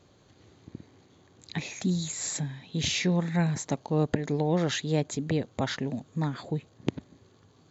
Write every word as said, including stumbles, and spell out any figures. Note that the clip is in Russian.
алиса еще раз такое предложишь я тебе пошлю нахуй